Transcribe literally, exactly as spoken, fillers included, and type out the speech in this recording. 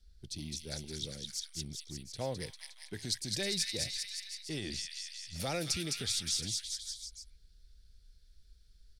but he then resides in Green Target. Because today's guest is Valentina Christensen,